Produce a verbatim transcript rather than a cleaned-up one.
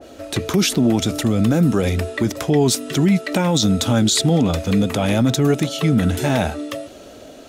to push the water through a membrane with pores three thousand times smaller than the diameter of a human hair.